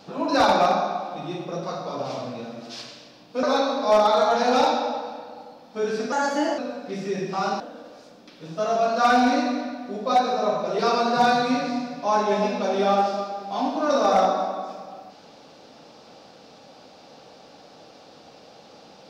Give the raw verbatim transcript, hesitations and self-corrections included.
टूट जाएगा तो ये पृथक पौधा बन गया। फिर और आगे बढ़ेगा, फिर इसी तरह से किसी स्थान इस तरह बन जाएंगी, ऊपर की तरफ कलियां बन जाएंगी और यही कलियां अंकुरण द्वारा